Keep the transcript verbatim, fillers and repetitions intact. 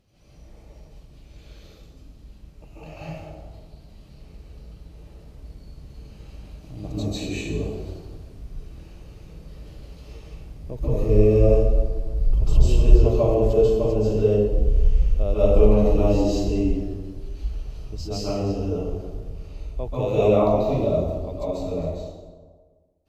慢慢继续。Okay, concentrate on our first pattern today. Uh, that don't recognise the the signs of the. Okay, I'll complete that. I'll come to the next.